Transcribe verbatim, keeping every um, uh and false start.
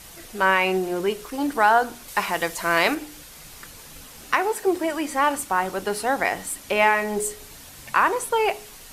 my newly cleaned rug ahead of time, I was completely satisfied with the service. And honestly,